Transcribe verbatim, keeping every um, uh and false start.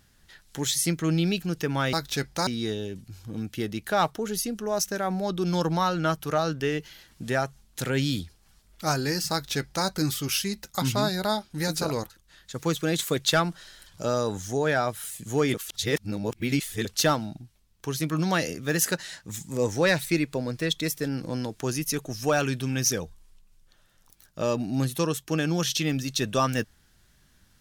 Pur și simplu nimic nu te mai accepta, împiedica, pur și simplu asta era modul normal, natural de, de a trăi. Ales, acceptat, însușit, așa uh-huh. era viața exact. lor. Și apoi spune aici, făceam uh, voia, voia, făceam, pur și simplu nu mai, vedeți că voia firii pământești este în, în opoziție cu voia lui Dumnezeu. Uh, Mântuitorul spune, nu oricine îmi zice, Doamne,